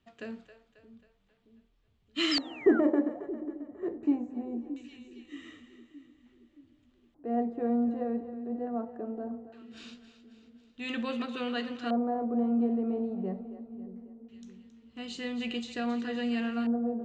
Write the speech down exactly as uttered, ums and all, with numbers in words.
Pislik. Belki önce ödev hakkında. Düğünü bozmak zorundaydım. Tamamen bunu engellemeliydi. Her şeyden önce geçici avantajdan yararlandım ve